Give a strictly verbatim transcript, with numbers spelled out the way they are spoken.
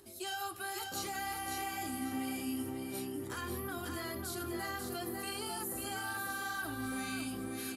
You betray me. I know that you'll never feel sorry.